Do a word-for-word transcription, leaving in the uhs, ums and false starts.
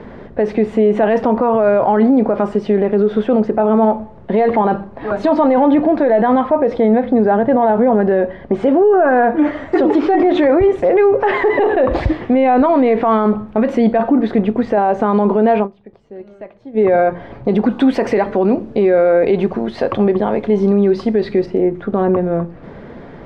parce que c'est, ça reste encore euh, en ligne, quoi. Enfin, c'est sur les réseaux sociaux, donc c'est pas vraiment réel. Enfin, on a... ouais. Si on s'en est rendu compte euh, la dernière fois, parce qu'il y a une meuf qui nous a arrêté dans la rue en mode euh, mais c'est vous euh, sur TikTok, et je fais oui, c'est nous. Mais euh, non, on est, enfin, en fait, c'est hyper cool parce que du coup, ça, ça a un engrenage un petit peu qui, qui s'active et, euh, et du coup, tout s'accélère pour nous. Et, euh, et du coup, ça tombait bien avec les Inouïs aussi parce que c'est tout dans la même. Euh,